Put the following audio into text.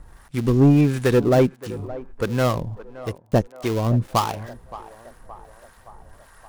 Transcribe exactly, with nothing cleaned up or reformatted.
You believe that it lights you, but no, it sets you on fire.